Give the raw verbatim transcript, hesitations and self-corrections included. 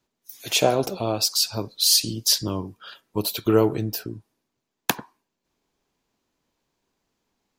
A child asks how seeds know what to grow into.